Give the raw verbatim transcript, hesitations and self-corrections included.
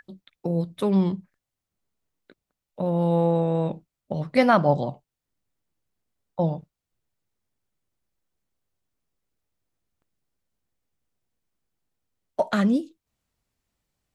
어, 좀, 어, 어, 꽤나 먹어. 어, 어, 아니?